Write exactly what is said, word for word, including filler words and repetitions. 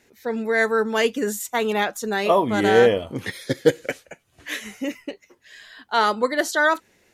from wherever Mike is hanging out tonight. Oh, but, yeah. Uh, um, we're going to start off